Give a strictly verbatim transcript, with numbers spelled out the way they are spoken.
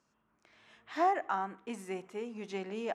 Her an izzeti yüceliği